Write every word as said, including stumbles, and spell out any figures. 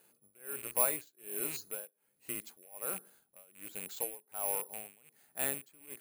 Their device is that heats water uh, using solar power only, and to